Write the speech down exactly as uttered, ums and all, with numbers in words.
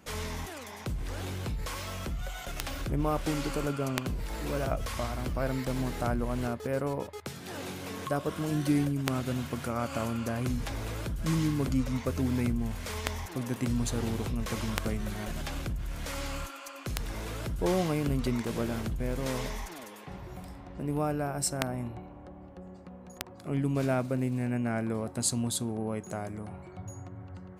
May mga punto talagang wala, parang pakiramdam mo talo ka na, pero dapat mong enjoyin yung mga ganung pagkakataon dahil yun yung magiging patunay mo pagdating mo sa rurok ng tagumpay na yan. Oo, ngayon nandyan ka pa lang, pero maniwala ka sa akin, ang lumalaban ay nananalo at ang sumusuko ay talo.